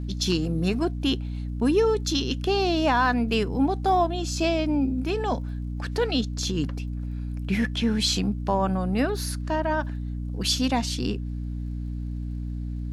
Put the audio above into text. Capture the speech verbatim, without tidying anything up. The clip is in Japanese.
一めぐってぶゆうちいけやんでうもとみせんでのことについて琉球新報のニュースからお知らし